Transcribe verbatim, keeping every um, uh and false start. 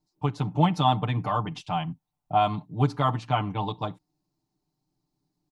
put some points on, but in garbage time. Um, what's garbage time going to look like